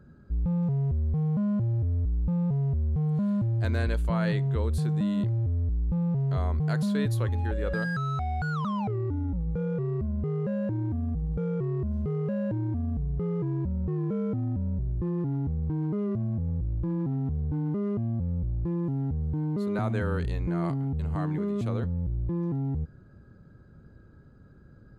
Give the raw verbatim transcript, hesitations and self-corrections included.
And then if I go to the um, X fade so I can hear the other. So now they're in, uh, in harmony with each other.